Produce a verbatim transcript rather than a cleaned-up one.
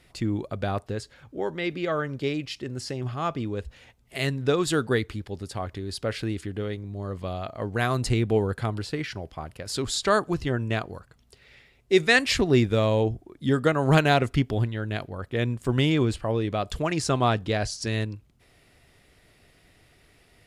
to about this, or maybe are engaged in the same hobby with. And those are great people to talk to, especially if you're doing more of a, a roundtable or a conversational podcast. So start with your network. Eventually, though, you're going to run out of people in your network. And for me, it was probably about twenty some odd guests in.